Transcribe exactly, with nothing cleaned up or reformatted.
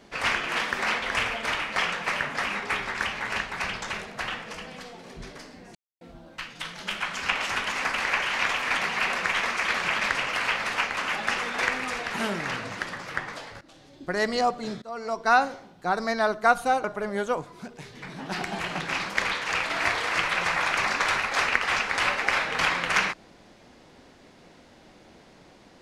Premio Pintor Local, Carmen Alcázar, el premio yo.